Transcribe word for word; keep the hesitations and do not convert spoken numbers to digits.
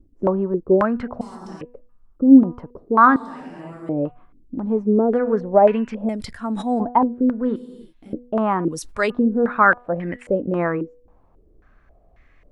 So he was going to Klondike, going to Klondike, when his mother was writing to him to come home every week, and Anne was breaking her heart for him at Saint Mary's.